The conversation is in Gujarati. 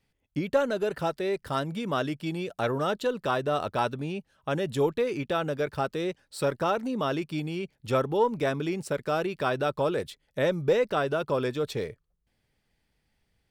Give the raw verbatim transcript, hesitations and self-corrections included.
ઈટાનગર ખાતે ખાનગી માલિકીની અરુણાચલ કાયદા અકાદમી અને જોટે ઈટાનગર ખાતે સરકારની માલિકીની જર્બોમ ગેમલિન સરકારી કાયદા કોલેજ એમ બે કાયદા કોલેજો છે.